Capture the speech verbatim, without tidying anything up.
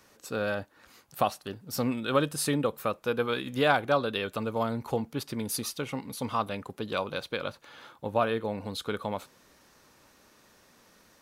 eh, fast vid. Som, det var lite synd dock för att det var, jag ägde aldrig det, utan det var en kompis till min syster som, som hade en kopia av det spelet. Och varje gång hon skulle komma